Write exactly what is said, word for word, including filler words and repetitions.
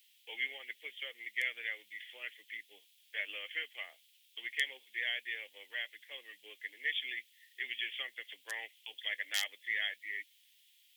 but we wanted to put something together that would be fun for people that love hip-hop. So we came up with the idea of a rapid coloring book, and initially it was just something for grown folks, like a novelty idea.